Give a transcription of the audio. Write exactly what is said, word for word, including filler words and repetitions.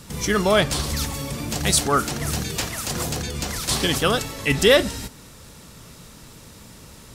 Shoot him, boy. Nice work. Gonna kill it? It did?